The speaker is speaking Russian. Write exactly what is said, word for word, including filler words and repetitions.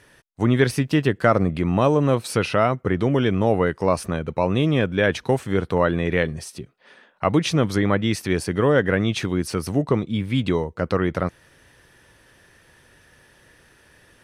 В университете Карнеги-Меллона в США придумали новое классное дополнение для очков виртуальной реальности. Обычно взаимодействие с игрой ограничивается звуком и видео, которые транслируются.